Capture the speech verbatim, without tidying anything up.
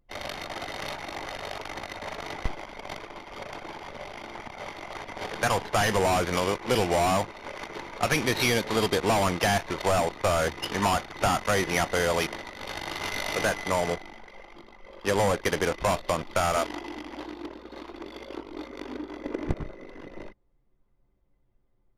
That'll stabilise in a little while. I think this unit's a little bit low on gas as well, so you might start freezing up early. But that's normal. You'll always get a bit of frost on startup.